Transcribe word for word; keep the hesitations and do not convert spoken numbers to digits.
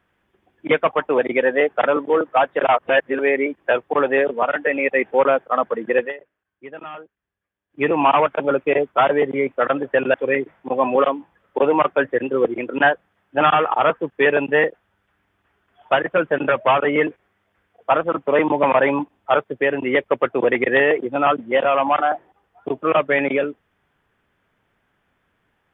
இயக்கப்பட்டு வருகிறது. கடல் போல் காய்ச்சலாக திருவேரி தற்பொழுது வறண்ட நீரை போல காணப்படுகிறது. இதனால் இரு மாவட்டங்களுக்கு காவேரியை கடந்து செல்ல துறை முகம் மூலம் பொதுமக்கள் சென்று வருகின்றனர். இதனால் அரசு பேருந்து பரிசல் சென்ற பாதையில் பரிசல் துறைமுகம் வரையும் அரசு பேருந்து இயக்கப்பட்டு வருகிறது. இதனால் ஏராளமான சுற்றுலா பயணிகள்